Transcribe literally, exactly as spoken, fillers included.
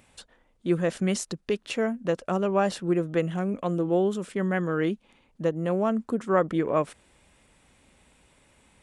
You have missed the picture that otherwise would have been hung on the walls of your memory that no one could rob you of.